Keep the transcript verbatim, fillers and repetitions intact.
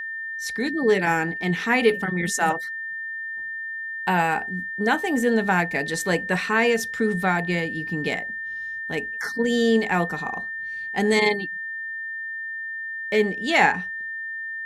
screw the lid on, and hide it from yourself. Uh, nothing's in the vodka, just like the highest proof vodka you can get, like clean alcohol. And then, and yeah.